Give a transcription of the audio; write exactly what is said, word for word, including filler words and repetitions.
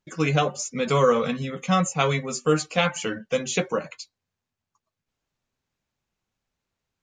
He helps Medoro and he recounts how he was first captured, then shipwrecked.